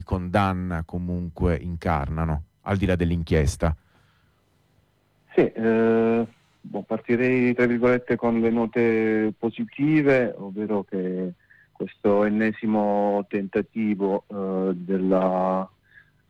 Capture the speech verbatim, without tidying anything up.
condanna comunque incarnano, al di là dell'inchiesta? Sì, eh, boh, partirei tra virgolette con le note positive, ovvero che questo ennesimo tentativo eh, della